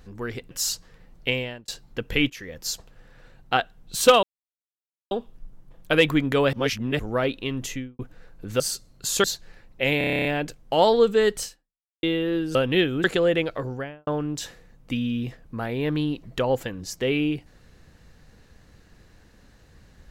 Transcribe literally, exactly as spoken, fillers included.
were hits and the Patriots. Uh, so I think we can go ahead and right into the search, and all of it is uh, news circulating around the Miami Dolphins. They